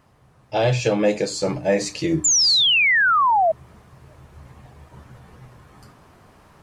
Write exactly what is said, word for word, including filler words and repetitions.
I shall make us some ice cubes.